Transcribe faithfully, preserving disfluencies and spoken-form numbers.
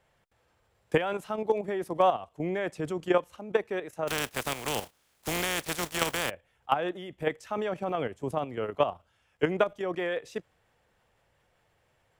대한상공회의소가 국내 제조기업 삼백 개사를 대상으로 국내 제조기업의 알 이 백 참여 현황을 조사한 결과 응답 기업의 십